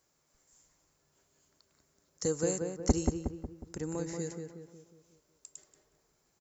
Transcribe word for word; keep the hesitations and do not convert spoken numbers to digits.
тв три прямой эфир